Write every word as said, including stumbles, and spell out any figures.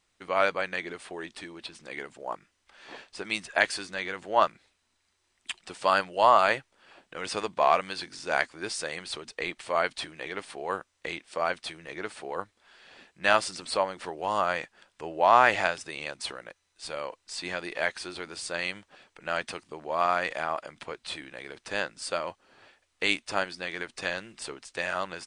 divided by negative forty-two, which is negative one. So that means x is negative one. To find y, notice how the bottom is exactly the same, so it's eight, five, two, negative four, eight, five, two, negative four. Now since I'm solving for y, the y has the answer in it. So see how the x's are the same, but now I took the y out and put two, negative ten. So eight times negative ten, so it's down, is